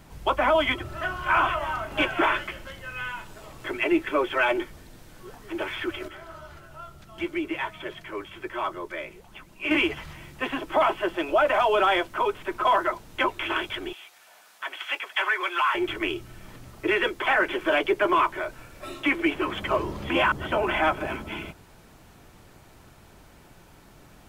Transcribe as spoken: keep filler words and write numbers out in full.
What the hell are you doing? Ah, get back! Come any closer and... and I'll shoot him. Give me the access codes to the cargo bay. You idiot! This is processing. Why the hell would I have codes to cargo? Don't lie to me. I'm sick of everyone lying to me. It is imperative that I get the marker. Give me those codes. Yeah, I don't have them.